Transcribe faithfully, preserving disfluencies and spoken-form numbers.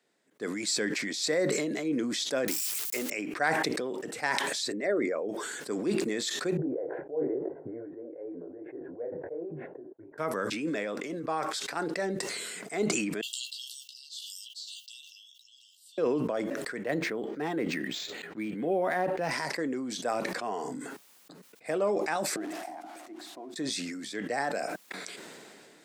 The researchers said in a new study, in a practical attack scenario, the weakness could be exploited using a malicious web page to recover Gmail inbox content and even filled by credential managers. Read more at the hacker news dot com. Hello Alfred app exposes user data.